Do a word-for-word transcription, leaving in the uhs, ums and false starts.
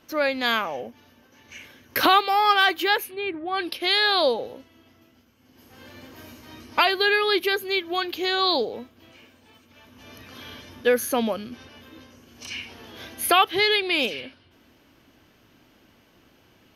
right now. Come on, I just need one kill. I literally just need one kill. There's someone. Stop hitting me.